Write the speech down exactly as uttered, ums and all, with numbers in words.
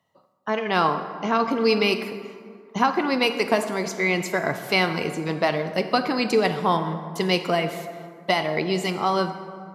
I don't know. How can we make, how can we make the customer experience for our families even better? Like, what can we do at home to make life better using all of